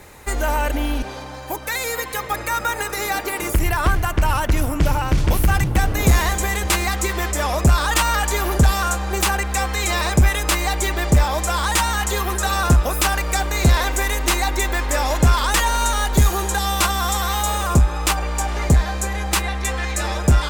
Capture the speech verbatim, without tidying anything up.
ਉਹ ਕਈ ਵਿੱਚ ਪੱਗਾ ਬੰਨਦੇ ਆ ਜਿਹੜੀ ਸਿਰਾਂ ਦਾ ਤਾਜ ਹੁੰਦਾ ਉਹ ਸੜਕਾਂ ਤੇ ਐ ਫਿਰਦੇ ਆ ਜਿਵੇਂ ਪਿਓ ਦਾ ਰਾਜ ਹੁੰਦਾ ਨੀ ਸੜਕਾਂ ਤੇ ਐ ਫਿਰਦੇ ਆ ਜਿਵੇਂ ਪਿਓ ਦਾ ਰਾਜ ਹੁੰਦਾ ਉਹ ਸੜਕਾਂ ਤੇ ਐ ਫਿਰਦੇ ਆ ਜਿਵੇਂ ਪਿਓ ਦਾ ਰਾਜ ਹੁੰਦਾ